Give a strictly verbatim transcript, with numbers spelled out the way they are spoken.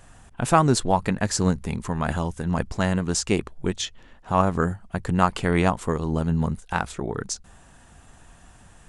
I found this walk an excellent thing for my health and my plan of escape, which, however, I could not carry out for eleven months afterwards.